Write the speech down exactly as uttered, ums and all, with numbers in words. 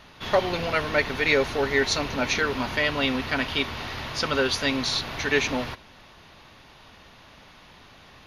probably won't ever make a video for here. It's something I've shared with my family, and we kind of keep some of those things traditional.